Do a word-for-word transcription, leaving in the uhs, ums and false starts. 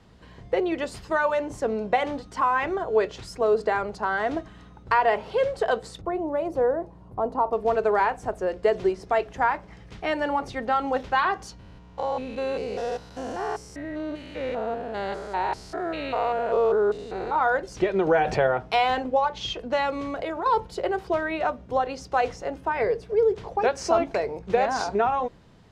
Then you just throw in some bend time, which slows down time. Add a hint of spring razor on top of one of the rats. That's a deadly spike track. And then once you're done with that, get in the rat, Tara. And watch them erupt in a flurry of bloody spikes and fire. It's really quite that's something. Like, that's yeah. not only